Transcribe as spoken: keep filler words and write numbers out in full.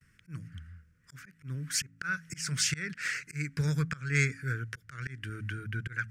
Non. En fait, non, c'est pas essentiel. Et pour en reparler, euh, pour parler de, de, de, de la